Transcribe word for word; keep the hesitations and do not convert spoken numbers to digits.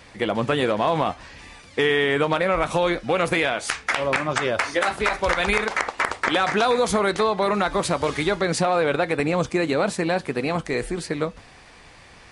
Que la montaña ha ido a Mahoma. Eh, don Mariano Rajoy, buenos días. Hola, buenos días. Gracias por venir. Le aplaudo sobre todo por una cosa, porque yo pensaba de verdad que teníamos que ir a llevárselas, que teníamos que decírselo.